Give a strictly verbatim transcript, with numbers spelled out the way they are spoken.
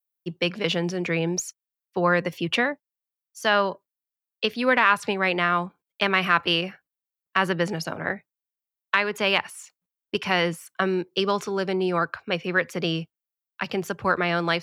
big visions and dreams for the future. So if you were to ask me right now, am I happy as a business owner? I would say yes, because I'm able to live in New York, my favorite city. I can support my own life